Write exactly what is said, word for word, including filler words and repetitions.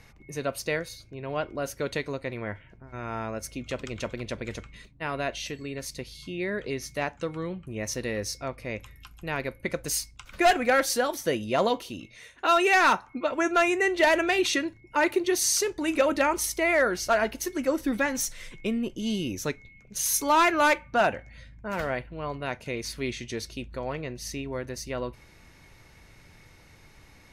Is it upstairs? You know what? Let's go take a look anywhere. Uh, let's keep jumping and jumping and jumping and jumping. Now that should lead us to here. Is that the room? Yes, it is. Okay. Now I can pick up this. Good, we got ourselves the yellow key. Oh yeah, but with my ninja animation, I can just simply go downstairs. I, I can simply go through vents in ease. Like, slide like butter. Alright, well in that case, we should just keep going and see where this yellow...